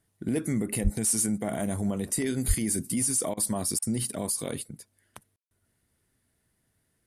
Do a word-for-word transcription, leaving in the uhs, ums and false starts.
Lippenbekenntnisse sind bei einer humanitären Krise dieses Ausmaßes nicht ausreichend.